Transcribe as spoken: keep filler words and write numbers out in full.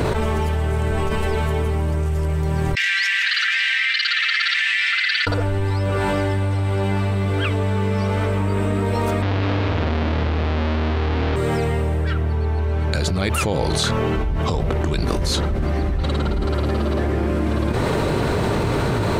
As night falls, hope dwindles.